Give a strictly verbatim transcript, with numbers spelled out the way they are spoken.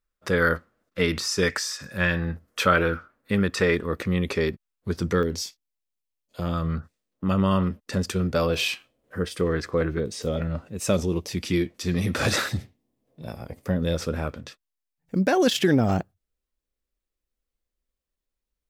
they're age six and try to imitate or communicate with the birds. Um, my mom tends to embellish her stories quite a bit, so I don't know. It sounds a little too cute to me, but uh, apparently that's what happened. Embellished or not,